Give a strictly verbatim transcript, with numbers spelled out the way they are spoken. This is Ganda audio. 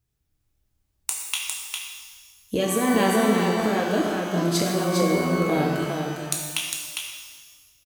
Yazaala abaana mukaaga nga mukyala we wa mukaaga.